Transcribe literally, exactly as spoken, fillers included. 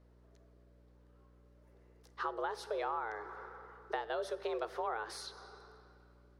How blessed we are that those who came before us